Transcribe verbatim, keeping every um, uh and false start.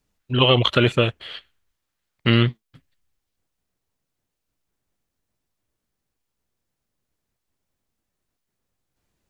لغة مختلفة. امم.